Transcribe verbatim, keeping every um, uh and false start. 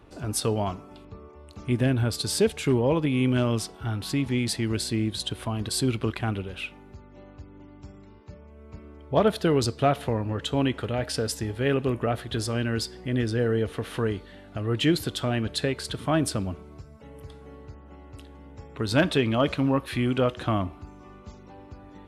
and so on. He then has to sift through all of the emails and C Vs he receives to find a suitable candidate. What if there was a platform where Tony could access the available graphic designers in his area for free and reduce the time it takes to find someone? Presenting I Can Work For You dot com.